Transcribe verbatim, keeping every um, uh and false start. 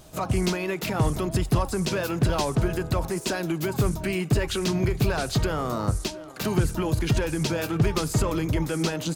Fucking Main-Account und sich trotzdem betteln traut. Bildet doch nicht sein, du wirst vom B-Tech schon umgeklatscht. uh. Du wirst bloßgestellt im Battle wie beim Souling Game der Menschen.